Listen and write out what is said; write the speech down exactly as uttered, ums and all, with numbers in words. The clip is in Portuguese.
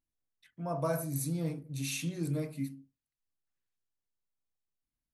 uma basezinha de X, né? Que